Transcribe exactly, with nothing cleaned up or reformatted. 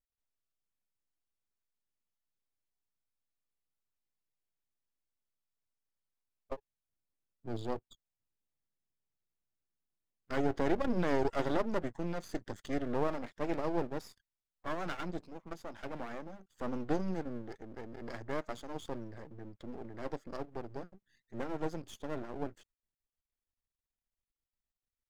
بالظبط. ايوه تقريبا اغلبنا بيكون نفس التفكير، اللي هو انا محتاج الاول بس اه انا عندي طموح مثلا حاجه معينه، فمن ضمن ال ال ال الاهداف عشان اوصل للطمو- للهدف الاكبر ده، اللي انا لازم تشتغل الاول